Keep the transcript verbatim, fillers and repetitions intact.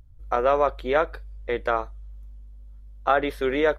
adabakiak eta hari zuriak